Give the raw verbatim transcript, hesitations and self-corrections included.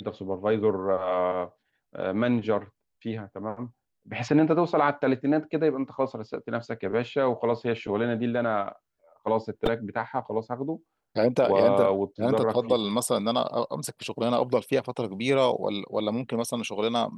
انت سوبرفايزر مانجر فيها، تمام، بحيث ان انت توصل على الثلاثينات كده يبقى انت خلاص رسقت نفسك يا باشا، وخلاص هي الشغلانه دي اللي انا خلاص التراك بتاعها خلاص هاخده يعني انت و... يعني انت يعني انت وتتدرج فيه. تفضل مثلا ان انا امسك في شغلانه افضل فيها فتره كبيره، ولا ولا ممكن مثلا شغلانه